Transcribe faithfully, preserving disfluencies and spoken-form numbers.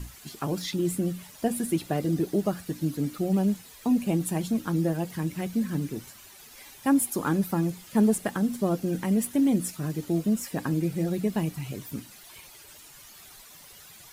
nicht ausschließen, dass es sich bei den beobachteten Symptomen um Kennzeichen anderer Krankheiten handelt. Ganz zu Anfang kann das Beantworten eines Demenzfragebogens für Angehörige weiterhelfen.